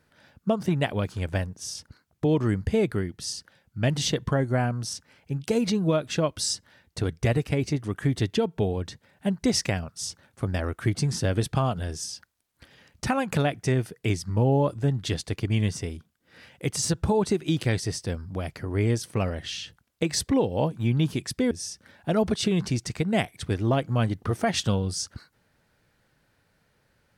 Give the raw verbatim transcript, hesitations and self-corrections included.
monthly networking events, boardroom peer groups, mentorship programs, engaging workshops, to a dedicated recruiter job board and discounts from their recruiting service partners. Talent Collective is more than just a community. It's a supportive ecosystem where careers flourish. Explore unique experiences and opportunities to connect with like-minded professionals